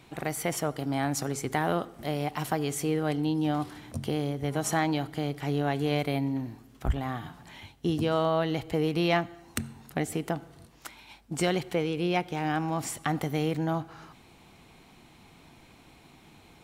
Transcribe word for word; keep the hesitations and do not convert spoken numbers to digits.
Receso que me han solicitado. Eh, ha fallecido el niño que de dos años que cayó ayer en, por la... Y yo les pediría, pobrecito, yo les pediría que hagamos, antes de irnos,